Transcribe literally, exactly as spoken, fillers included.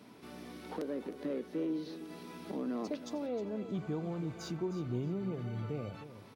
where they could pay fees or not. 최초에는 이 병원이 직원이 네 명이었는데